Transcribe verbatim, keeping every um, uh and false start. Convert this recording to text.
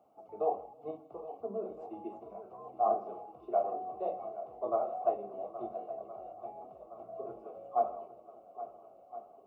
けどニットを含むスリーピースがあると知られるので、こんなスタイリングもいいんじゃないかなと思います。